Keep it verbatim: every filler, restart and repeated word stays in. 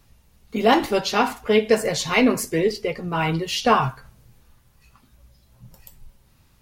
Die Landwirtschaft prägt das Erscheinungsbild der Gemeinde stark.